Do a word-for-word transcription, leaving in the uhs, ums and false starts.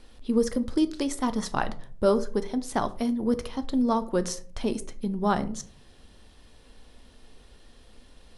He was completely satisfied both with himself and with Captain Lockwood's taste in wines.